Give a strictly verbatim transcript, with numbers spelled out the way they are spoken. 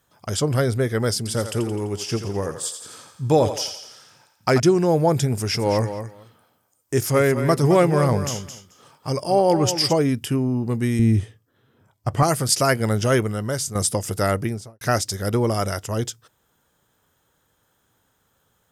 I sometimes make a mess of myself too with stupid words. But I do know one thing for sure. If I, no matter who I'm around, I'll always try to maybe, apart from slagging and jibing and messing and stuff like that, being sarcastic, I do a lot of that, right?